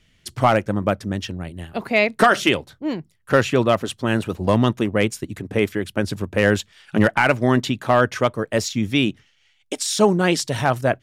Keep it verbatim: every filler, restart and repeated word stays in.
product I'm about to mention right now. Okay. CarShield. Mm. CarShield offers plans with low monthly rates that you can pay for your expensive repairs on your out-of-warranty car, truck, or S U V. It's so nice to have that